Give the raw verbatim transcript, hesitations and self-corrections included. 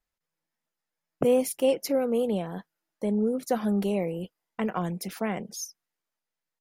They escaped to Romania, then moved to Hungary and on to France.